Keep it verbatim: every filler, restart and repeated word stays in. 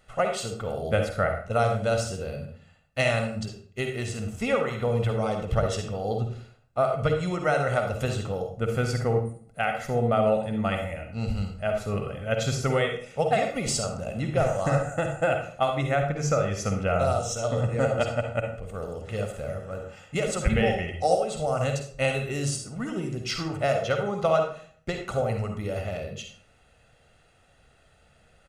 price of gold. That's correct. That I've invested in. And it is in theory going to ride the price of gold, uh, but you would rather have the physical. The physical actual metal in my hand. Mm-hmm. Absolutely. That's just the way. Well, give me some then. You've got a lot. I'll be happy to sell you some, John. Uh, sell it. Yeah, I prefer a little gift there. But yeah, so people Maybe. always want it, and it is really the true hedge. Everyone thought Bitcoin would be a hedge.